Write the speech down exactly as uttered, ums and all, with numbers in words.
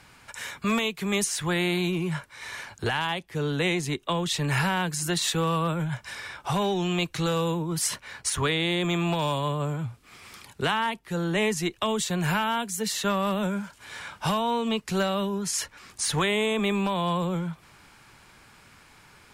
Make me sway like a lazy ocean hugs the shore. Hold me close, sway me more. Like a lazy ocean hugs the shore. Hold me close, sway me more.